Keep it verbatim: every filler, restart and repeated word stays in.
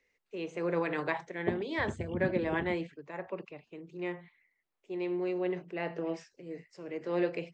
Sí, seguro, bueno, gastronomía, seguro que la van a disfrutar porque Argentina tiene muy buenos platos, eh, sobre todo lo que es